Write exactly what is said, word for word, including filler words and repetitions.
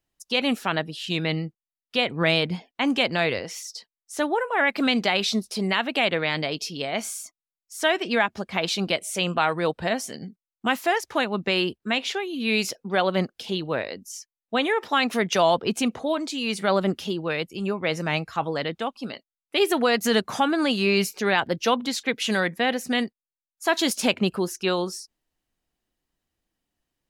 get in front of a human, get read, and get noticed. So what are my recommendations to navigate around A T S so that your application gets seen by a real person? My first point would be make sure you use relevant keywords. When you're applying for a job, it's important to use relevant keywords in your resume and cover letter document. These are words that are commonly used throughout the job description or advertisement, such as technical skills,